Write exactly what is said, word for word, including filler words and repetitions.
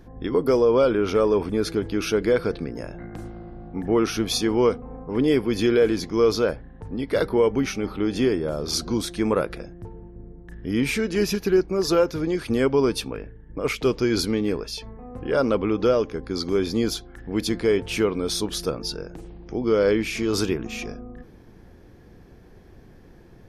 Его голова лежала в нескольких шагах от меня. Больше всего в ней выделялись глаза, не как у обычных людей, а сгустки мрака. Еще десять лет назад в них не было тьмы, но что-то изменилось. Я наблюдал, как из глазниц вытекает черная субстанция. Пугающее зрелище.